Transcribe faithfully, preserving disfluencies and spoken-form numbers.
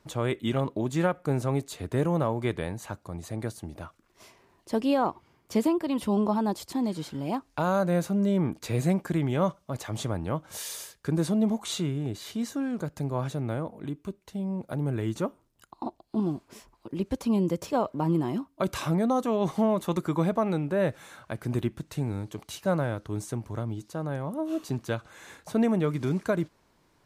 저의 이런 오지랖 근성이 제대로 나오게 된 사건이 생겼습니다. 저기요, 재생크림 좋은 거 하나 추천해 주실래요? 아, 네, 손님, 재생크림이요? 아, 잠시만요. 근데 손님 혹시 시술 같은 거 하셨나요? 리프팅 아니면 레이저? 어, 어머, 리프팅 했는데 티가 많이 나요? 아니, 당연하죠. 저도 그거 해봤는데, 아니, 근데 리프팅은 좀 티가 나야 돈 쓴 보람이 있잖아요. 아, 진짜. 손님은 여기 눈깔이